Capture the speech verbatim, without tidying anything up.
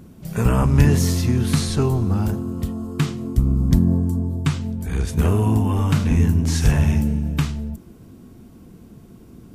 and I miss you so much. There's no one in sight.